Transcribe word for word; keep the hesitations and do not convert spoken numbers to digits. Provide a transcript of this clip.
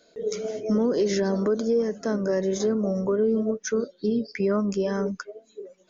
Mu ijambo rye yatangarije mu ngoro y'umuco i Pyongyang